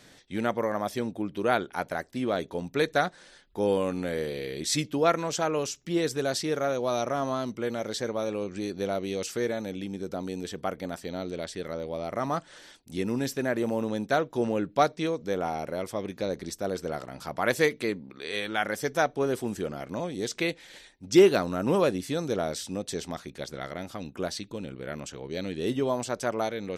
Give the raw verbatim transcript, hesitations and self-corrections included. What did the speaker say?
y una programación cultural atractiva y completa, con eh, situarnos a los pies de la Sierra de Guadarrama, en plena reserva de, los, de la biosfera, en el límite también de ese Parque Nacional de la Sierra de Guadarrama, y en un escenario monumental como el patio de la Real Fábrica de Cristales de la Granja. Parece que eh, la receta puede funcionar, ¿no? Y es que llega una nueva edición de las Noches Mágicas de la Granja, un clásico en el verano segoviano, y de ello vamos a charlar en los